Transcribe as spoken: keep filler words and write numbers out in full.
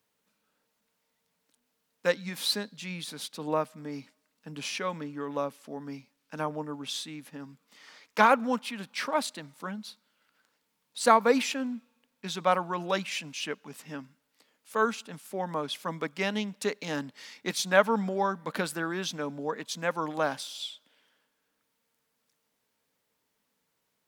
that you've sent Jesus to love me and to show me your love for me, and I want to receive him. God wants you to trust him, friends. Salvation is about a relationship with him. First and foremost, from beginning to end. It's never more because there is no more. It's never less.